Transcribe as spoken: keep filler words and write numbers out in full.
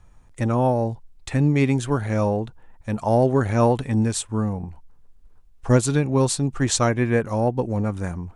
In all, ten meetings were held, and all were held in this room. President Wilson presided at all but one of them.